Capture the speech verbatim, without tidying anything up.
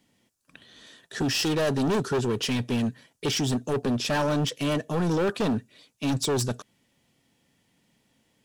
Kushida, the new Cruiserweight Champion, issues an open challenge, and Oney Lorcan answers the